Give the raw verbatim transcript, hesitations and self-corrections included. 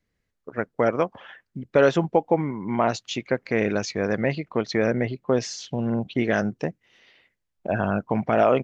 recuerdo, y- pero es un poco más chica que la Ciudad de México. El Ciudad de México es un gigante, ah, comparado